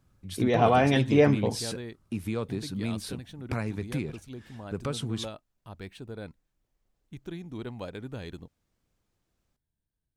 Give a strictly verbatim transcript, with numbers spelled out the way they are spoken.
Y viajabas en el tiempo. Idiotis means privateer. The person who is അപേക്ഷ തരാൻ ഇത്രയും ദൂരം വരരുതായിരുന്നു.